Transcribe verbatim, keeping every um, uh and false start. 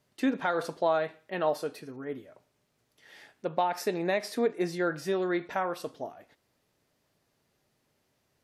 to the power supply and also to the radio. The box sitting next to it is your auxiliary power supply.